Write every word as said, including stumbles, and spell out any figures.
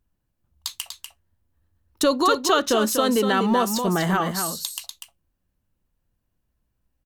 To go church on Sunday na must for my house.